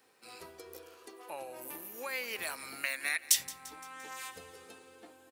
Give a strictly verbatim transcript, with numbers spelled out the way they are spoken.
Oh, wait a minute.